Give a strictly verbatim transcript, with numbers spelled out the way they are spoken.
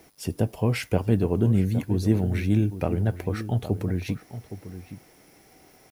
Cette approche permet de redonner vie aux évangiles par une approche anthropologique.